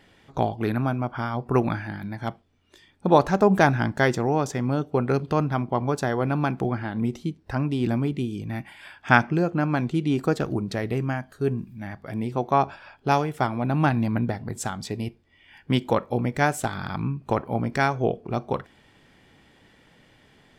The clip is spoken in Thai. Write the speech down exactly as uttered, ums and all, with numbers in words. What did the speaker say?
กอกหรือน้ำมันมะพร้าวปรุงอาหารนะครับเขาบอกถ้าต้องการห่างไกลจากโรคอัลไซเมอร์ควรเริ่มต้นทำความเข้าใจว่าน้ำมันปรุงอาหารมีที่ทั้งดีและไม่ดีนะหากเลือกน้ำมันที่ดีก็จะอุ่นใจได้มากขึ้นนะครับอันนี้เขาก็เล่าให้ฟังว่าน้ำมันเนี่ยมันแบ่งเป็นสามชนิดมีกรดโอเมก้าสามกรดโอเมก้าหกแล้วกรด